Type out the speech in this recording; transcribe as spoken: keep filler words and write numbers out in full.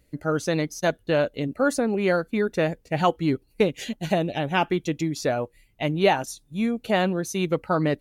in person, except uh, in person, we are here to, to help you and I'm happy to do so. And yes, you can receive a permit